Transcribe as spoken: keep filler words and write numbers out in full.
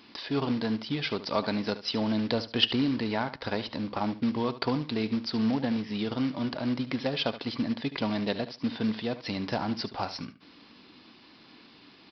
führenden Tierschutzorganisationen, das bestehende Jagdrecht in Brandenburg grundlegend zu modernisieren und an die gesellschaftlichen Entwicklungen der letzten fünf Jahrzehnte anzupassen.